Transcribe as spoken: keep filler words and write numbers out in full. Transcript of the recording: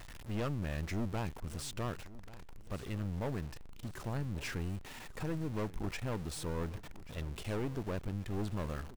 The young man drew back with a start, but in a moment he climbed the tree, cutting the rope which held the sword, and carried the weapon to his mother.